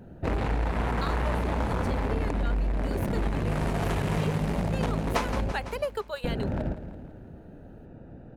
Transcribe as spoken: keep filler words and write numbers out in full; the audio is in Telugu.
పట్టలేకపోయాను.